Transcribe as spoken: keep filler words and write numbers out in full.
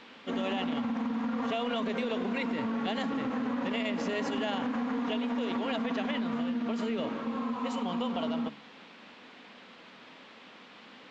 Todo el año. Ya un objetivo lo cumpliste, ganaste. Tenés eso ya, ya listo y con una fecha menos. Por eso digo, es un montón para tan poco.